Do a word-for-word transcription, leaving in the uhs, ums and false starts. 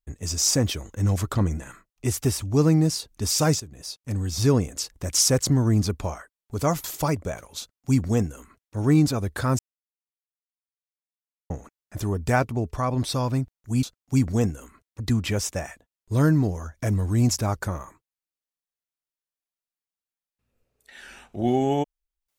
is essential in overcoming them. It's this willingness, decisiveness, and resilience that sets Marines apart. With our fight battles, we win them. Marines are the constant, and through adaptable problem solving, we we win them. Do just that. Learn more at marines dot com. Ooh.